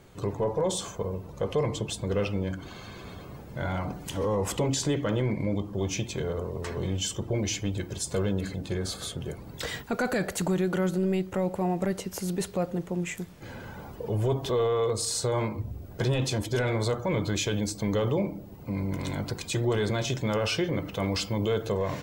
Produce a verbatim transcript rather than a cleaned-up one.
Круг вопросов, по которым, собственно, граждане, в том числе и по ним, могут получить юридическую помощь в виде представления их интересов в суде. А какая категория граждан имеет право к вам обратиться с бесплатной помощью? Вот с принятием федерального закона в две тысячи одиннадцатом году эта категория значительно расширена, потому что ну, до этого